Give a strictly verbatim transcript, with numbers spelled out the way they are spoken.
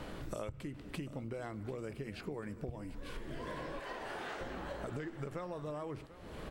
uh, keep keep them down where they can't score any points. Uh, the, the fellow that I was